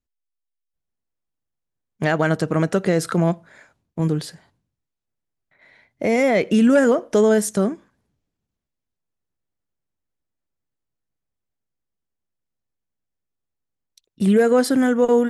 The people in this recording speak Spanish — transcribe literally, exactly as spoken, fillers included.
Ah, bueno, te prometo que es como un dulce. Eh, y luego, todo esto, y luego es en el bowl